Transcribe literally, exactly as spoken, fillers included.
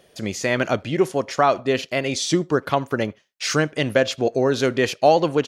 sesame salmon, a beautiful trout dish, and a super comforting shrimp and vegetable orzo dish, all of which